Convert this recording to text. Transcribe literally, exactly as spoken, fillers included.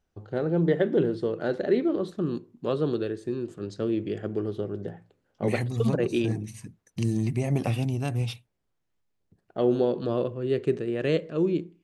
كان كان بيحب الهزار. انا تقريبا اصلا معظم مدرسين الفرنساوي بيحبوا الهزار والضحك، او بيحب بحسهم الهزار بس رايقين. بس اللي بيعمل اغاني ده باشا. او ما, ما هي كده، يا رايق قوي